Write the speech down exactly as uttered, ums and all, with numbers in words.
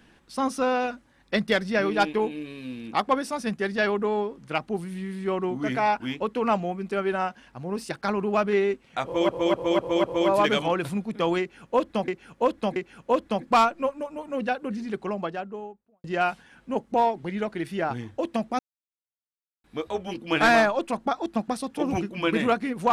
sens interdit à yato à quoi sens interdit à yodo drapeau vivi yodo kaka otona mo bintena amoro siakalo do wabe a pot pot pot pot pot le funu kutawe autant autant autant pas non non non no do didi le colomba jado dia no po gbedi do ke fia autant pas mais au bon kuma eh autant pas autant pas autant gbedi do ke